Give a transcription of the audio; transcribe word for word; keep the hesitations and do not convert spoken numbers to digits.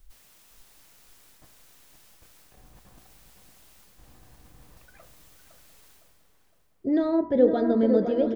No, pero cuando me motivé